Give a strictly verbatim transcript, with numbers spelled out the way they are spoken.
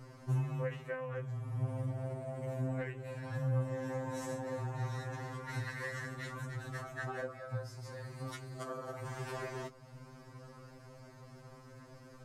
Where are you going? Where are you going?